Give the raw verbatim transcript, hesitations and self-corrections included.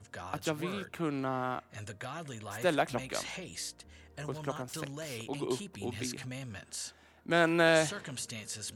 att jag vill kunna ställa klockan på klockan sex och gå upp och be. Men eh,